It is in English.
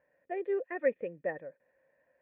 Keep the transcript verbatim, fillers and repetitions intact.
They do everything better.